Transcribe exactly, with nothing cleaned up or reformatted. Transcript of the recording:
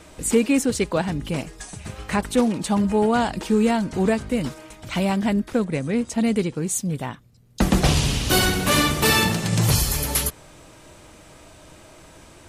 세계 소식과 함께 각종 정보와 교양, 오락 등 다양한 프로그램을 전해드리고 있습니다.